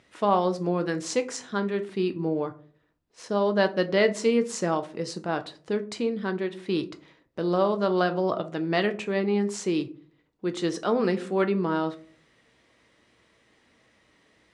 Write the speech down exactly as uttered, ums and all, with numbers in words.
falls more than six hundred feet more, so that the Dead Sea itself is about thirteen hundred feet below the level of the Mediterranean Sea, which is only forty miles